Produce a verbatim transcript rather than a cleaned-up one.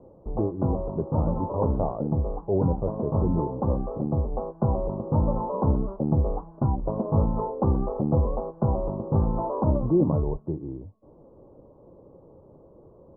D E bezahlen Sie pauschal, ohne versteckte Nebenkosten. Geh mal los punkt de